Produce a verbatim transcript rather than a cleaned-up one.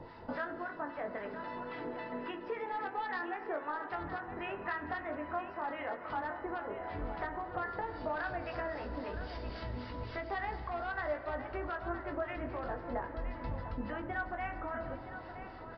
जलपुर पंचायत किछि दिन हेब रामेश्वर महतों स्त्री कांता देवी को शरीर खराब थिबारु ताको कटक बड़ मेडिकल नहीं सेठारे कोरोना रे पॉजिटिव आसंती बोली रिपोर्ट आसिला दुई दिन पर घर